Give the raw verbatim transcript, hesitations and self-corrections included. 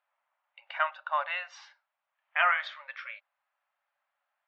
Encounter card is Arrows from the Tree.